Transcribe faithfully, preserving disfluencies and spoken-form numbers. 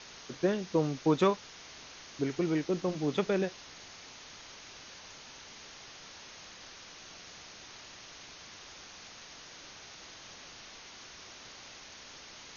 सकते हैं, तुम पूछो। बिल्कुल, बिल्कुल, तुम पूछो पहले।